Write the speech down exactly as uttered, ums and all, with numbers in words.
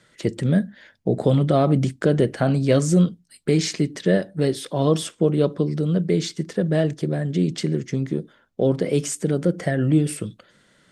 tüketimi. O konuda abi dikkat et. Hani yazın beş litre ve ağır spor yapıldığında beş litre belki bence içilir. Çünkü orada ekstra da terliyorsun.